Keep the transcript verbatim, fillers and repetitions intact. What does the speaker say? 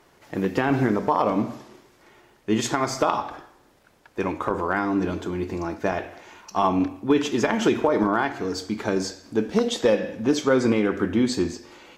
And then down here in the bottom, they just kind of stop. They don't curve around, they don't do anything like that. Um, which is actually quite miraculous, because the pitch that this resonator produces